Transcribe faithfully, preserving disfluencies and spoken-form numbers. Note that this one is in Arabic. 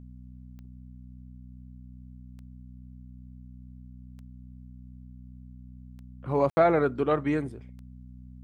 هو فعلا الدولار بينزل.